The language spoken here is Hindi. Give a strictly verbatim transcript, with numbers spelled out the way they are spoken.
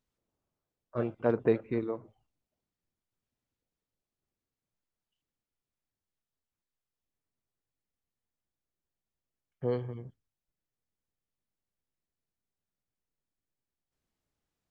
अंतर देख ही लो। हम्म हम्म।